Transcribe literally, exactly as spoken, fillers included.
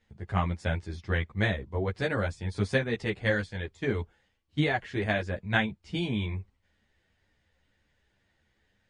The common sense is Drake may. But what's interesting, so say they take Harrison at two, he actually has at nineteen